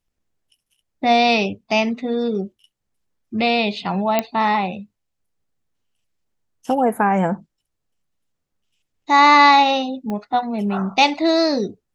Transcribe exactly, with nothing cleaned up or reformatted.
C. Ten thư. D. Sóng wifi. Sóng wifi hả? Sai. Một không về mình. Ten thư.